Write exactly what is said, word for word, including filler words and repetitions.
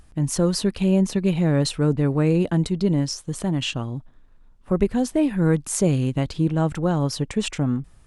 And so Sir Kay and Sir Gaheris rode their way unto Dinas the seneschal, for because they heard say that he loved well Sir Tristram,